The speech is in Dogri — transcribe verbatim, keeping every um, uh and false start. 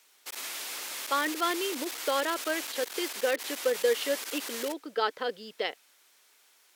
पांडवानी मुक्ख तौरा पर छत्तीसगढ़ च प्रदर्शत इक लोक गाथा गीत ऐ।